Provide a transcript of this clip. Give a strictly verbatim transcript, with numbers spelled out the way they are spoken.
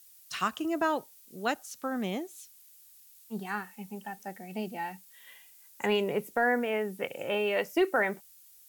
talking about what sperm is? Yeah, I think that's a great idea. I mean, sperm is a, a super important